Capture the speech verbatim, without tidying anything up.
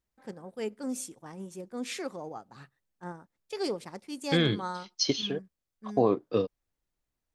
可能会更喜欢一些，更适合我吧。嗯，这个有啥推荐的吗？嗯，其实或、嗯、呃。